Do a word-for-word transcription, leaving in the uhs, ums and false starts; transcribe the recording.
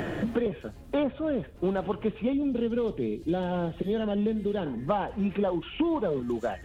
Presa. Eso es. Una, porque si hay un rebrote, la señora Marlene Durán va y clausura un lugar